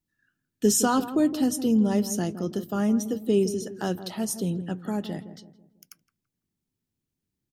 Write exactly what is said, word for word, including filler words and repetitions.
The software testing lifecycle defines the phases of testing a project.